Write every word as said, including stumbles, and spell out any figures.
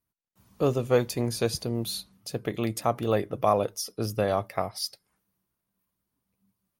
Other voting systems typically tabulate the ballots as they are cast.